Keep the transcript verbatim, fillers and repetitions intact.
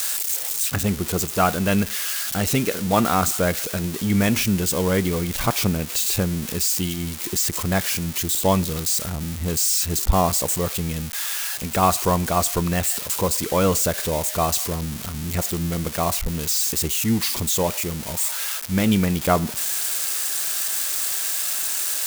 I think because of that. And then I think one aspect, and you mentioned this already, or you touched on it, Tim, is the is the connection to sponsors. Um, his his past of working in, in Gazprom, Gazprom Neft, of course, the oil sector of Gazprom. Um, you have to remember Gazprom is is a huge consortium of many many government.